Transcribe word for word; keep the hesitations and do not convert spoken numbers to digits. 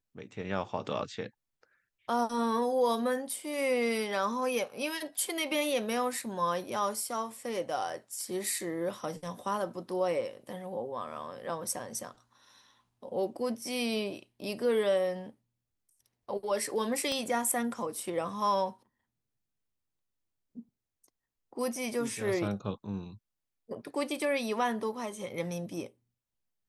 每天要花多少钱？嗯，我们去，然后也因为去那边也没有什么要消费的，其实好像花的不多诶，但是我忘了，让我想一想，我估计一个人，我是我们是一家三口去，然后估计就一家三是口，嗯，估计就是一万多块钱人民币。